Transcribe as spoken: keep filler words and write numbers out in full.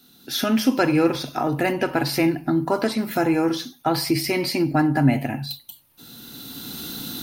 Són superiors al trenta per cent en cotes inferiors als sis-cents cinquanta metres.